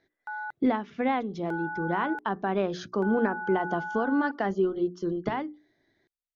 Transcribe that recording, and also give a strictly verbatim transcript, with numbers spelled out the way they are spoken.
La franja litoral apareix com una plataforma quasi horitzontal.